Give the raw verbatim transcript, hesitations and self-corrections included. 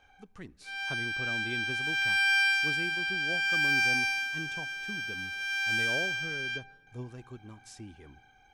The prince, having put on the invisible cap, was able to walk among them and talk to them, and they all heard, though they could not see him.